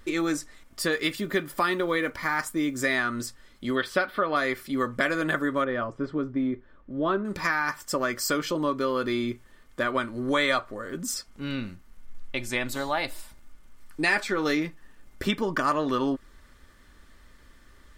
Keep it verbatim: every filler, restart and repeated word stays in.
It was to, if you could find a way to pass the exams, you were set for life, you were better than everybody else. This was the one path to, like, social mobility that went way upwards. Mm. Exams are life. Naturally, people got a little...